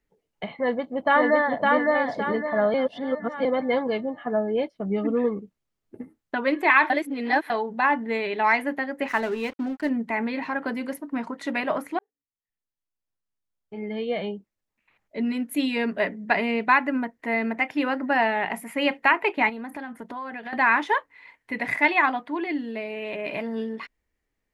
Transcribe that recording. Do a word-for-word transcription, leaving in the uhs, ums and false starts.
احنا البيت احنا البيت بتاعنا بتاعنا بيبقى للحلويات بصي بقى تلاقيهم جايبين حلويات فبيغروني. طب انت عارفه لسه ان لو بعد لو عايزه تاخدي حلويات ممكن تعملي الحركه دي وجسمك ما ياخدش باله اصلا؟ اللي هي ايه؟ ان انت بعد ما ت- ما تاكلي وجبه اساسيه بتاعتك، يعني مثلا فطار غدا عشاء، تدخلي على طول ال-